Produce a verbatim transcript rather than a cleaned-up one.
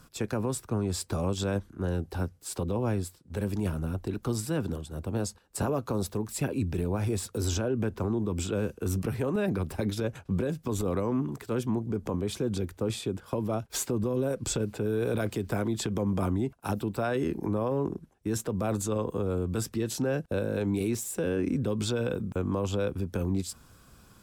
Ciekawostką jest to, że ta stodoła jest drewniana tylko z zewnątrz, natomiast cała konstrukcja i bryła jest z żelbetonu dobrze zbrojonego, także wbrew pozorom ktoś mógłby pomyśleć, że ktoś się chowa w stodole przed rakietami czy bombami, a tutaj no jest to bardzo e, bezpieczne e, miejsce i dobrze może wypełnić